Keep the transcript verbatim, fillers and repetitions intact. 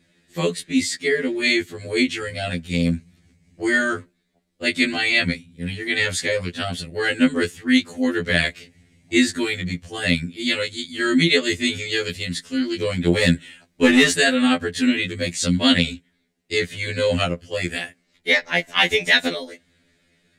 folks be scared away from wagering on a game where, like in Miami, you know, you're going to have Skylar Thompson, where a number three quarterback is going to be playing. You know, you're immediately thinking the other team's clearly going to win. But is that an opportunity to make some money if you know how to play that? Yeah, I, I think definitely.